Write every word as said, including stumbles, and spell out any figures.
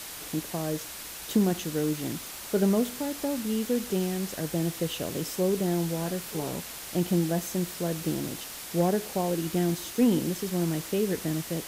can cause too much erosion. For the most part, though, beaver dams are beneficial. They slow down water flow and can lessen flood damage. Water quality downstream, this is one of my favorite benefits,